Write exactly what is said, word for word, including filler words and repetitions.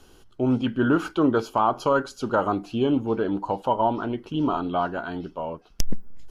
Um die Belüftung des Fahrzeugs zu garantieren, wurde im Kofferraum eine Klimaanlage eingebaut.